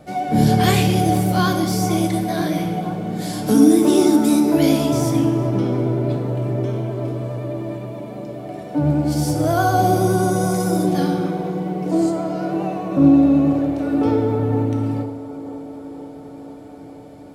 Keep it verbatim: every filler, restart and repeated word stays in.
I hear the Father say tonight, who have you been raising? Slow down.